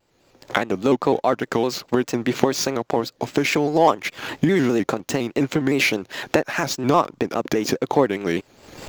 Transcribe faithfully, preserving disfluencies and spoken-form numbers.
And the local articles written before Singapore's official launch usually contain information that has not been updated accordingly.